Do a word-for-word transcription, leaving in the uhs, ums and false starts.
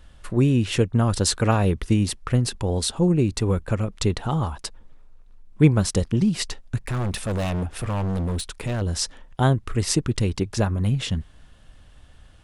We should not ascribe these principles wholly to a corrupted heart. We must at least account for them from the most careless and precipitate examination.